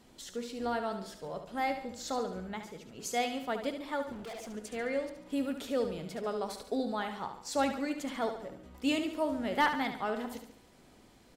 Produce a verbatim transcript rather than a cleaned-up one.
SquishyLive underscore, a player called Solomon messaged me saying if I didn't help him get some materials, he would kill me until I lost all my heart. So I agreed to help him. The only problem is that meant I would have to